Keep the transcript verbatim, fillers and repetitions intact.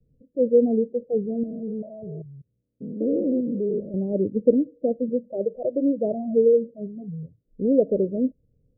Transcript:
Os jornalistas faziam uma bem lindo cenário. Diferentes chefes de Estado parabenizaram a reeleição de Maduro. Lula, por exemplo,